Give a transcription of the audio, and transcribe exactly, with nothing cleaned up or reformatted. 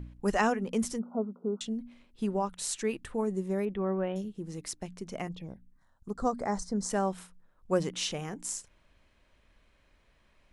Without an instant's hesitation, he walked straight toward the very doorway he was expected to enter. Lecoq asked himself, was it chance?